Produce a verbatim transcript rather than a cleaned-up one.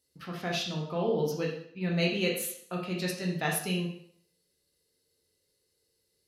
professional goals with, you know, maybe it's okay, just investing